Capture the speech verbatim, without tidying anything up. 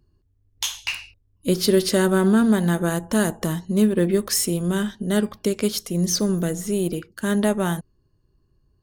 Ekiro kya bamaama na bataata n'ebiro by'okusiima nari kuteeka ekitiinisa omu bazaire kandi abantu